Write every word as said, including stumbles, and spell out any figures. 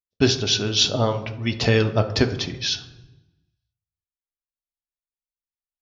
businesses and retail activities.